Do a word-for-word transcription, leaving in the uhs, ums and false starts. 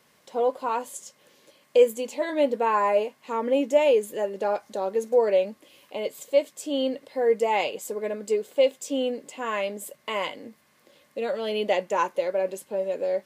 Total cost is determined by how many days that the do dog is boarding, and it's fifteen per day. So we're going to do fifteen times N. We don't really need that dot there, but I'm just putting it there.